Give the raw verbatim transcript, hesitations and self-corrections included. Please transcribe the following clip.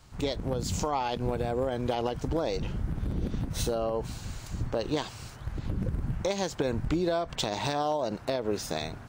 get was fried and whatever, and I like the blade. So, but yeah, it has been beat up to hell and everything.